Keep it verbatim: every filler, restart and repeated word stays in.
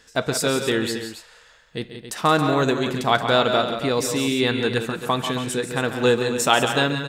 episode. There's a ton more that we can talk about, about the P L C and the different functions that kind of live inside of them.